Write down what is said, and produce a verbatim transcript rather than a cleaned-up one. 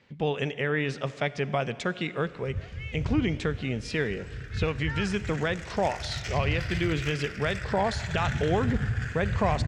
people in areas affected by the Turkey earthquake, including Turkey and Syria. So if you visit the Red Cross, all you have to do is visit red cross dot org, Red Cross